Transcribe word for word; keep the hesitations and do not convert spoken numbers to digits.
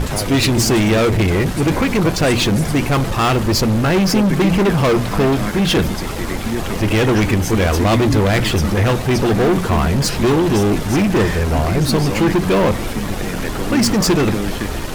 Vision C E O here with a quick invitation to become part of this amazing beacon of hope called Vision. Together we can put our love into action to help people of all kinds build or rebuild their lives on the truth of God. Please consider the